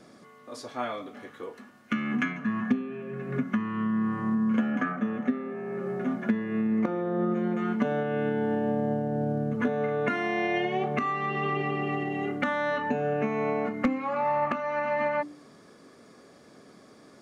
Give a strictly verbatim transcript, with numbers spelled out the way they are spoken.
That's a Highlander pickup.